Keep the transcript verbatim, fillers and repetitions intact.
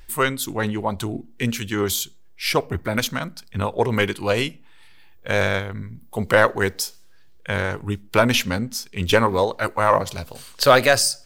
For instance, when you want to introduce shop replenishment in an automated way, um, compared with uh, replenishment in general at warehouse level. So I guess